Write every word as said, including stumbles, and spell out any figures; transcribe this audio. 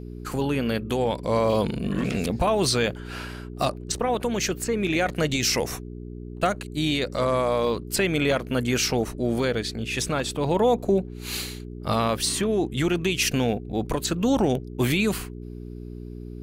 хвилини до е, паузи. Справа в тому, що цей мільярд надійшов. Так, і е, цей мільярд надійшов у вересні дві тисячі шістнадцятого року. Е, всю юридичну процедуру вів